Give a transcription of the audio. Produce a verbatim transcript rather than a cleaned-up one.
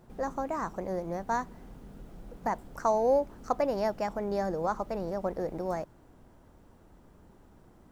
แล้วเขาด่าคนอื่นด้วยปะแบบเขาเขาเป็นอย่างนี้กับแกคนเดียวหรือว่าเขาเป็นอย่างนี้กับคนอื่นด้วย